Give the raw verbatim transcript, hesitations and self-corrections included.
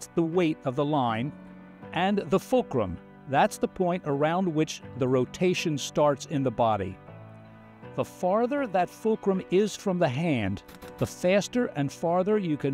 the weight of the line, and the fulcrum. That's the point around which the rotation starts in the body. The farther that fulcrum is from the hand, the faster and farther you can